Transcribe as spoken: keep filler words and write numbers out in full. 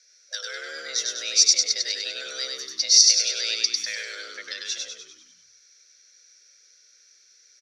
The hormone is released into the hemolymph to stimulate pheromone production.